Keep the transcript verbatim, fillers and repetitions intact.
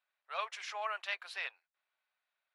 Row to shore and take us in.